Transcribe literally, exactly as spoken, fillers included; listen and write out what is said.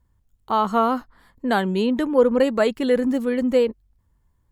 ஆஹா, நான் மீண்டும் ஒருமுறை பைக்கிலிருந்து விழுந்தேன்.